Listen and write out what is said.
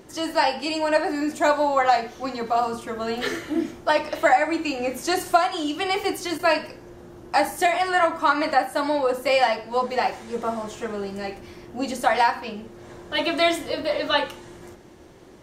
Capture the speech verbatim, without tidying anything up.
It's just like getting one of us in trouble, or like when your butthole's shriveling. Like for everything, it's just funny. Even if it's just like a certain little comment that someone will say, like we'll be like, your butthole's shriveling. Like we just start laughing. Like if there's if, if like